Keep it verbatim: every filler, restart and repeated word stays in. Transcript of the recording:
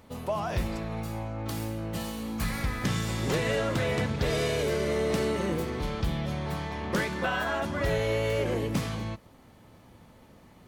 Fight. We'll rebuild, brick by brick.